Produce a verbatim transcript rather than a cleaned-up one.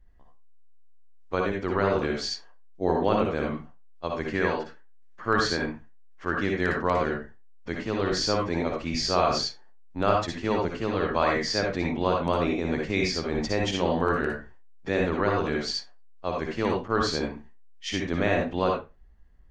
But if the relatives, or one of them, of the killed person, forgive their brother, the killer something of qisas, not to kill the killer by accepting blood money in the case of intentional murder, then the relatives, of the killed person, should demand blood